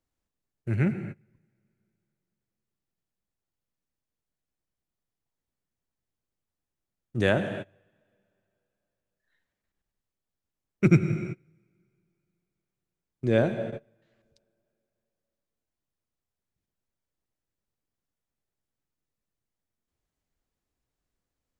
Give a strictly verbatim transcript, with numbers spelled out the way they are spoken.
Ujú. ¿Ya? ¿Ya?